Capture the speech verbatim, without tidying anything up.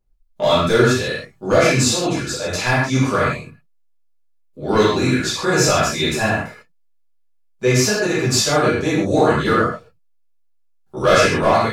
On Thursday, Russian soldiers attacked Ukraine. World leaders criticized the attack. They said that it could start a big war in Europe. Russian rockets